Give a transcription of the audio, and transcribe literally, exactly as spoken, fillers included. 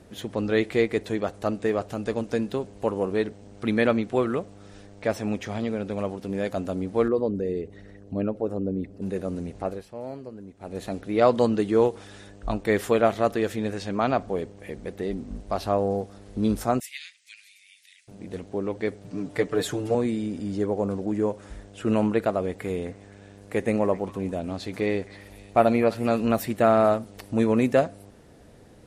Supondréis que, que estoy bastante, bastante contento por volver primero a mi pueblo, que hace muchos años que no tengo la oportunidad de cantar en mi pueblo, donde, bueno, pues donde mis, de donde mis padres son, donde mis padres se han criado, donde yo, aunque fuera a rato y a fines de semana, pues he pasado mi infancia, y del pueblo que, que presumo y, y llevo con orgullo su nombre cada vez que, que tengo la oportunidad, ¿no? Así que para mí va a ser una, una cita muy bonita.